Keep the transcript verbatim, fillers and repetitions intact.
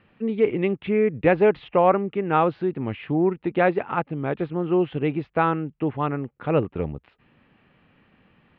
یہ اِننگ چھِ dessert storm کہِ ناوٕ سۭتۍ مشہوٗر تِکیازِ اتھ میچس منٛز اوس ریگِستان طوفانن خلل ترٲومٕژ۔